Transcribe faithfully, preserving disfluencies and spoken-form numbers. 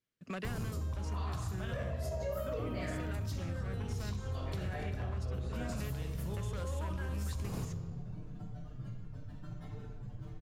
mig derned, og så kan jeg sidde i Sydlandsby i Røbelsen, og jeg er ikke overstået lige lidt, og så er sådan lidt muslimsk.